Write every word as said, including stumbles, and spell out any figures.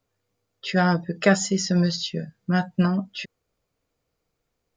Tu as un peu cassé ce monsieur, maintenant tu...